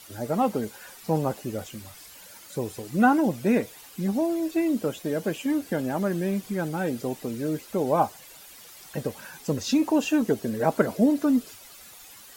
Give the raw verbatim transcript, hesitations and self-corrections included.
じゃないかなという、そんな気がします。そうそう。なので、日本人としてやっぱり宗教にあまり免疫がないぞという人は、えっと、その新興宗教っていうのはやっぱり本当に